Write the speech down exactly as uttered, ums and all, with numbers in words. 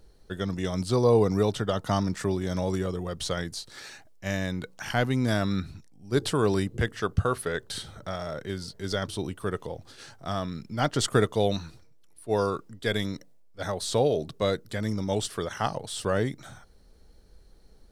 They're going to be on Zillow and Realtor dot com and Trulia and all the other websites. And having them literally picture perfect uh, is is absolutely critical. Um, not just critical for getting the house sold, but getting the most for the house, right?